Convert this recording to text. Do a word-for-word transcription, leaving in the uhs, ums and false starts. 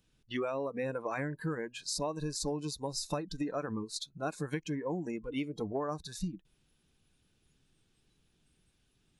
Buell, a man of iron courage, saw that his soldiers must fight to the uttermost, not for victory only, but even to ward off defeat.